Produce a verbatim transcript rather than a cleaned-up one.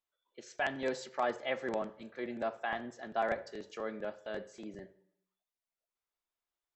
Hispano surprised everyone, including their fans and directors, during their third season.